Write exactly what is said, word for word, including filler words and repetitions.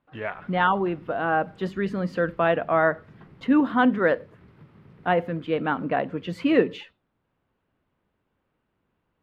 Yeah. Now we've uh, just recently certified our two hundredth I F M G A mountain guide, which is huge.